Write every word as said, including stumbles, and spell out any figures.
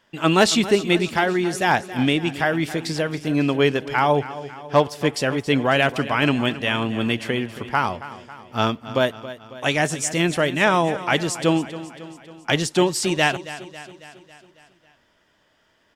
Unless you think maybe Kyrie is that. And maybe Kyrie fixes everything in the way that Powell helped fix everything right after Bynum went down when they traded for Powell. Um, but like as it stands right now, I just don't I just don't see that